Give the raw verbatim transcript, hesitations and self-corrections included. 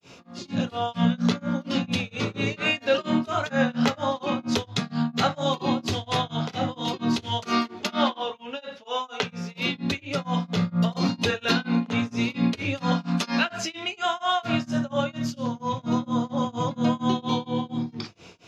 چرا خونی دلم داره هوا تو هوا تو هوا تو بارون پاییزی بیا آخ دلم ریزی بیا وقتی میای صدای تو